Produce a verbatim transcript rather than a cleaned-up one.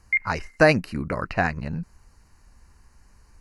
I thank you, D'Artagnan.